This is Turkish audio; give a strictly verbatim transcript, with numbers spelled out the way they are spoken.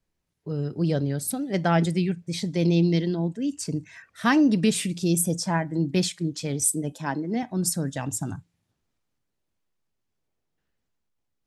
ııı, uyanıyorsun ve daha önce de yurt dışı deneyimlerin olduğu için hangi beş ülkeyi seçerdin beş gün içerisinde kendine, onu soracağım sana.